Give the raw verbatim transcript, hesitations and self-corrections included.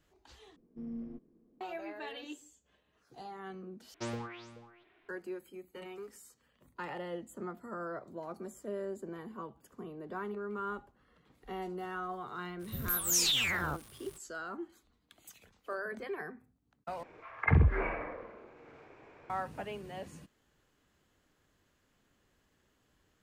Hey everybody! And or do a few things. I edited some of her Vlogmases and then helped clean the dining room up. And now I'm having some pizza for dinner. Oh. Are putting this